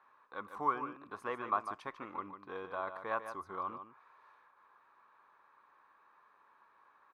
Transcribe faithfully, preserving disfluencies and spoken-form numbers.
empfohlen, das Label mal zu checken und äh, da quer zu hören.